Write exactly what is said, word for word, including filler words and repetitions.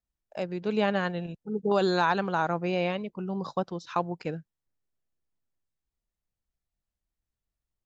آه، بيدل يعني عن ال- كل دول العالم العربية، يعني كلهم اخوات واصحاب وكده.